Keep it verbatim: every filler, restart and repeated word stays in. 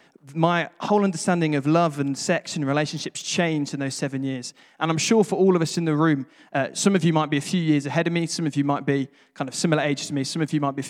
My whole understanding of love and sex and relationships changed in those seven years. And I'm sure for all of us in the room, uh, some of you might be a few years ahead of me, some of you might be kind of similar age to me, some of you might be a